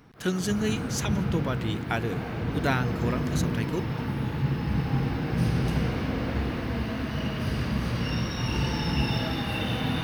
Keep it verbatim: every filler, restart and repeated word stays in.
थोंजोङै सामन्तबादि आरो उदां खौरां फोसावथायखौ